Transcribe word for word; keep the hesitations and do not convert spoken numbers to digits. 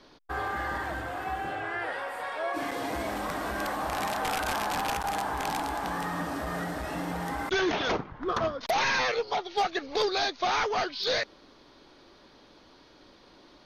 Fire the motherfucking bootleg fireworks shit!